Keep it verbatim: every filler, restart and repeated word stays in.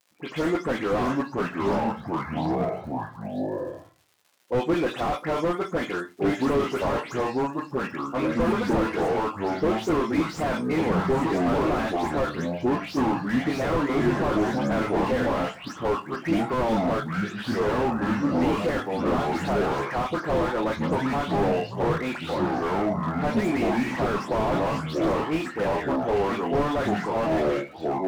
To turn the printer on. Open the top cover of the printer to expose the cartridge. On the front of the cartridge, push the release tab inward to unlatch the cartridge. You can now remove the cartridge out of the carriage. Repeat for all cartridges. Be careful not to touch copper-colored electrical contact or ink spots. Touching these can clog or ink fail or electrical contact.